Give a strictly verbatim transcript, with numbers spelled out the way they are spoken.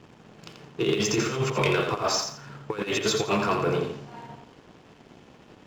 It is different from in the past, where there is just one company.